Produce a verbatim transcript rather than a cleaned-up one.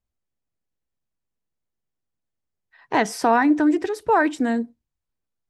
É só então de transporte, né?